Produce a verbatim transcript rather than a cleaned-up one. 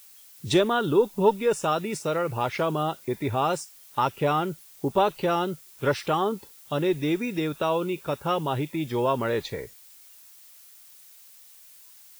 જેમાં લોકભોગ્ય સાદી સરળ ભાષામાં ઇતિહાસ, આખ્યાન, ઉપાખ્યાન, દ્રષ્ટાંત અને દેવી દેવતાઓની કથા માહિતી જોવા મળે છે.